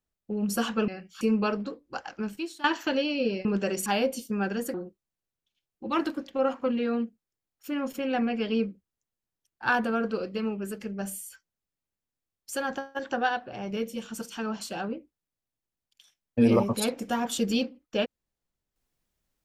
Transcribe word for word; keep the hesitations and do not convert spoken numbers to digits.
ومصاحبة المدرسين برضو. مفيش عارفة ليه مدرس حياتي في المدرسة. وبرضو كنت بروح كل يوم، فين وفين لما اجي اغيب، قاعدة برضو قدامه وبذاكر بس. في سنة تالتة بقى بإعدادي حصلت حاجة وحشة قوي. ايه اللي آه، حصل؟ تعبت تعب شديد، تعبت